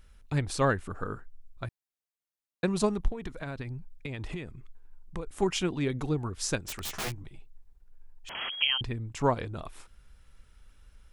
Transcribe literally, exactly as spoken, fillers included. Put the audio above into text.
I am sorry for her, I and was on the point of adding, and him, but fortunately a glimmer of sense restrained me. She and him dry enough.